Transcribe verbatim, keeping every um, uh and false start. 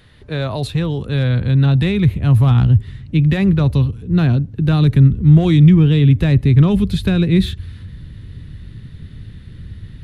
uh, als heel uh, nadelig ervaren. Ik denk dat er nou ja, dadelijk een mooie nieuwe realiteit tegenover te stellen is.